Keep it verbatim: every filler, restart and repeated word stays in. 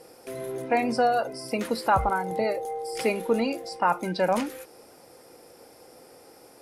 Friends, శంకుస్థాపన అంటే శంకుని స్థాపించడం.